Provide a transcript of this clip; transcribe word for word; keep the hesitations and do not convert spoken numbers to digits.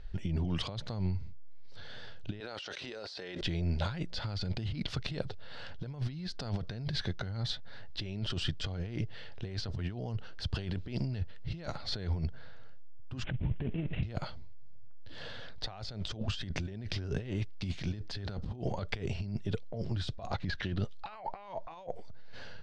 i en hul træstamme. Lettere chokeret sagde Jane, nej Tarzan, det er helt forkert. Lad mig vise dig, hvordan det skal gøres. Jane tog sit tøj af, lagde sig på jorden, spredte benene. Her, sagde hun, du skal putte den ind her. Tarzan tog sit lændeklæde af, gik lidt tættere på og gav hende et ordentligt spark i skridtet. Au, au, au!